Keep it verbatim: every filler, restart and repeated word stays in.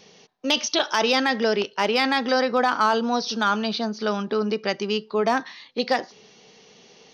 Next Ariyana glory. Ariyana glory కూడా almost నామినేషన్స్లో ఉంటుంది ప్రతి వీక్ కూడా. ఇక